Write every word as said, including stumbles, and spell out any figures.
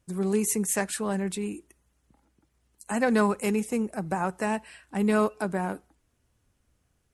releasing sexual energy. I don't know anything about that. I know about